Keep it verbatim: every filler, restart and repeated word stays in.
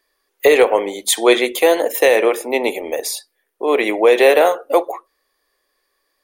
Alɣem yettwali kan taɛrurt-nni n gma-s, ur iwala ara akk.